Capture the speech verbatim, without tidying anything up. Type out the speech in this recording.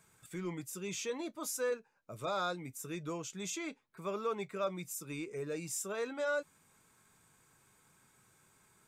אפילו מצרי שני פוסל, אבל מצרי דור שלישי כבר לא נקרא מצרי, אלא ישראל מעל.